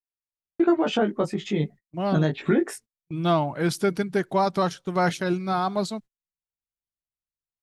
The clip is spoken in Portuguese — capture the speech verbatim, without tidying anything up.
Onde que eu vou achar ele pra assistir? Na Mano, Netflix? não. Esse T trinta e quatro, eu acho que tu vai achar ele na Amazon.